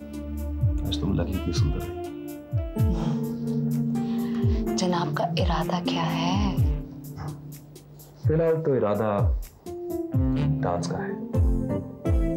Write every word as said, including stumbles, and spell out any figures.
आज तुम लगी इतनी सुंदर है। जनाब का इरादा क्या है? फिलहाल तो इरादा डांस का है।